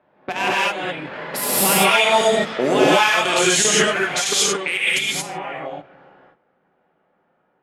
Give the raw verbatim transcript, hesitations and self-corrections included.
battling final lap of the two hundred eighty